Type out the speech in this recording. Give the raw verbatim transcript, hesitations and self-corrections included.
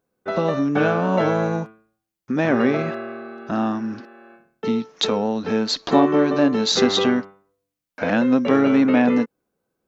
Oh no, Mary, um, he told his plumber, then his sister, and the burly man that